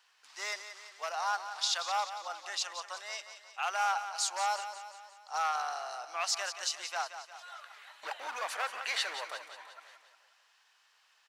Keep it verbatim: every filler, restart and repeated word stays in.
الدين. والآن الشباب والجيش الوطني على أسوار معسكر التشريفات. يقول أفراد الجيش الوطني